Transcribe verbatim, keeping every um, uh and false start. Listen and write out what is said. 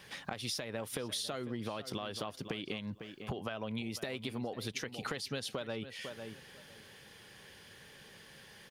as you say, they'll feel so revitalised after beating Port Vale on New Year's Day, given what was a tricky Christmas where they